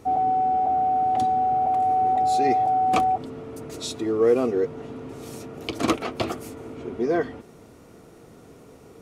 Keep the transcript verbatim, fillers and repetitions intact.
See, steer right under it. Should be there.